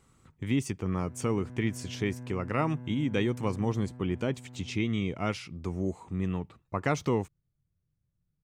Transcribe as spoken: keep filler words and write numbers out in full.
Весит она целых тридцать шесть килограмм и дает возможность полетать в течение аж двух минут. Пока что